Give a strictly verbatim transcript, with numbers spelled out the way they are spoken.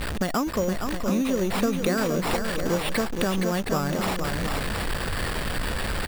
My uncle, My uncle usually so garrulous, was struck dumb likewise.